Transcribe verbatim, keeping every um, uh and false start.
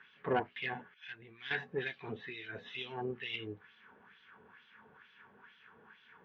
propia, además de la consideración de